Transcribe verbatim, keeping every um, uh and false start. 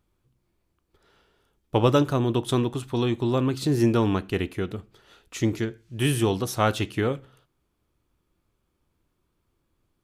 Babadan kalma doksan dokuz Polo'yu kullanmak için zinde olmak gerekiyordu. Çünkü düz yolda sağa çekiyor,